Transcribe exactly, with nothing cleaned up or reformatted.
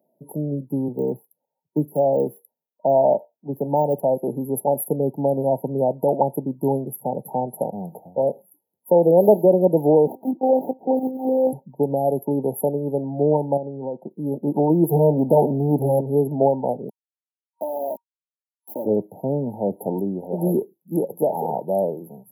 can we do this because uh, we can monetize it. He just wants to make money off of me. I don't want to be doing this kind of content. Okay. Right? So they end up getting a divorce. Dramatically, they're sending even more money. Like, you, you leave him, you don't need him, here's more money. Uh, so they're paying her to leave her. Yeah, yeah, yeah. Ah, that is